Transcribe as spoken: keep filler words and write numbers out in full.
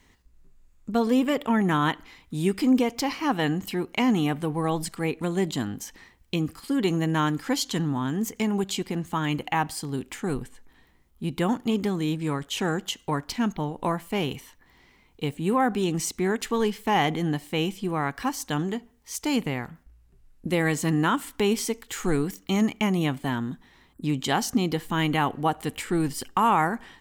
Believe it or not, you can get to heaven through any of the world's great religions, including the non-Christian ones in which you can find absolute truth. You don't need to leave your church or temple or faith. If you are being spiritually fed in the faith you are accustomed, stay there. There is enough basic truth in any of them. You just need to find out what the truths are